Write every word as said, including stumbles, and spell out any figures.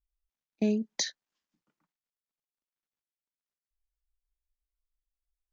eight